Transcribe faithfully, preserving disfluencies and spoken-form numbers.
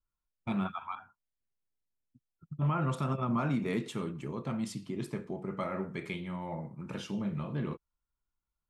Está nada mal. No está mal, no está nada mal y de hecho yo también si quieres te puedo preparar un pequeño resumen, ¿no? De lo